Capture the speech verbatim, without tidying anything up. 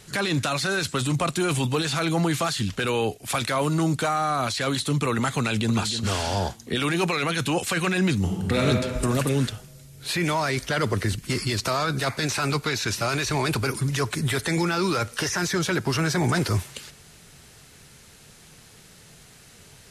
Calentarse después de un partido de fútbol es algo muy fácil, pero Falcao nunca se ha visto en problema con alguien más. No. El único problema que tuvo fue con él mismo, realmente, pero una pregunta. Sí, no, ahí claro, porque y, y estaba ya pensando, pues estaba en ese momento, pero yo, yo tengo una duda, ¿qué sanción se le puso en ese momento?